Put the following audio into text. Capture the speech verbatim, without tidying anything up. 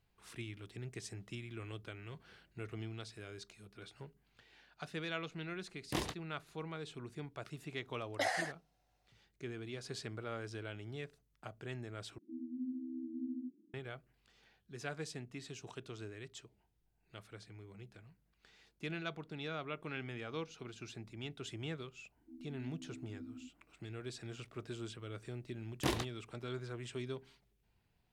sufrir, lo tienen que sentir y lo notan, ¿no? No es lo mismo unas edades que otras, ¿no? Hace ver a los menores que existe una forma de solución pacífica y colaborativa que debería ser sembrada desde la niñez, aprenden a solucionar de manera, les hace sentirse sujetos de derecho. Una frase muy bonita, ¿no? Tienen la oportunidad de hablar con el mediador sobre sus sentimientos y miedos. Tienen muchos miedos. Los menores en esos procesos de separación tienen muchos miedos. ¿Cuántas veces habéis oído